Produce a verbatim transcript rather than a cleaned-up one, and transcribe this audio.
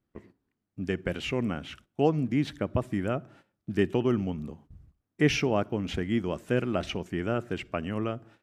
de personas con discapacidad de todo el mundo. Eso ha conseguido hacer la sociedad española